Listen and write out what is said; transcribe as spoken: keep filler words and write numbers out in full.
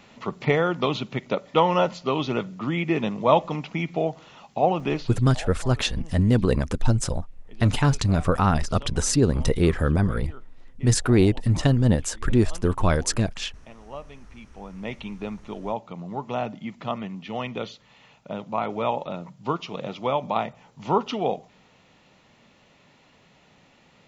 prepared, those who picked up donuts, those that have greeted and welcomed people, all of this. With much reflection and nibbling of the pencil, and casting of her eyes up to the ceiling to aid her memory, Miss Grieve, in ten minutes, produced the required sketch. And loving people and making them feel welcome. And we're glad that you've come and joined us uh, by well, uh, virtually as well, by virtual